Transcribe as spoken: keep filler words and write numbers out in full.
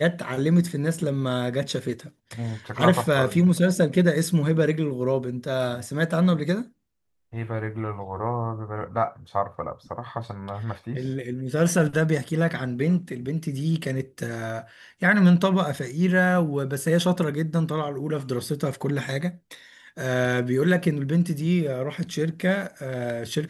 جت علمت في الناس لما جت شافتها. مم، شكلها عارف تحفة آه، في أوي. مسلسل كده اسمه هبة رجل الغراب، انت سمعت عنه قبل كده؟ هيبة رجل الغراب، هيبة- لا مش عارفة، لا بصراحة عشان ما ما فتيش. ال- المسلسل ده بيحكي لك عن بنت، البنت دي كانت آه، يعني من طبقة فقيرة، وبس هي شاطرة جدا، طالعة الأولى في دراستها في كل حاجة. آه، بيقول لك إن البنت دي آه، راحت شركة، آه، شركة